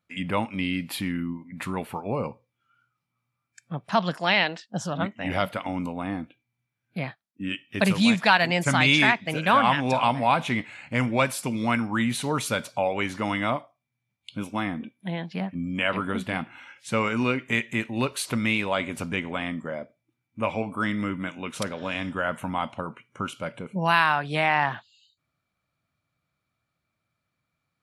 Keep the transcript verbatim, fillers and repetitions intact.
you don't need to drill for oil. Well, public land. That's what you, I'm thinking. You have to own the land. Yeah. It's but if you've land. got an inside me, track, then you don't I'm, have to. I'm watching. And what's the one resource that's always going up? Is land. Land, yeah. It never goes down. So it look it, it looks to me like it's a big land grab. The whole green movement looks like a land grab from my per- perspective. Wow, yeah.